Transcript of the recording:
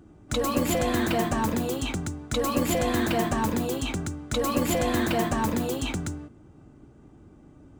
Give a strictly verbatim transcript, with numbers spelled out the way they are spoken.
Do you think about me? Do you think about me? Do you think about me?